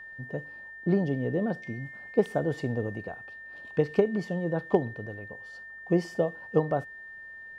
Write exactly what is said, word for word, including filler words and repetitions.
L'ingegner De Martino, che è stato sindaco di Capri, perché bisogna dar conto delle cose. Questo è un passaggio.